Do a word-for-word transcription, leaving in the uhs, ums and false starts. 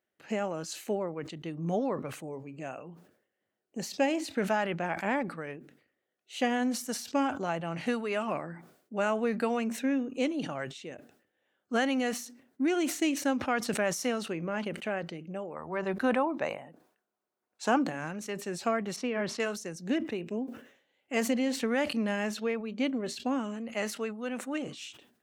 propel us forward to do more before we go, the space provided by our group shines the spotlight on who we are while we're going through any hardship, letting us really see some parts of ourselves we might have tried to ignore, whether good or bad. Sometimes it's as hard to see ourselves as good people as it is to recognize where we didn't respond as we would have wished.